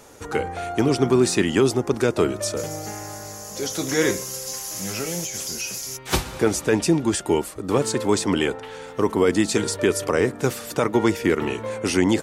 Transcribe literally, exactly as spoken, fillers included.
И нужно было серьезно подготовиться. У тебя что-то горит? Неужели не чувствуешь? Константин Гуськов, двадцать восемь лет, руководитель спецпроектов в торговой фирме, жених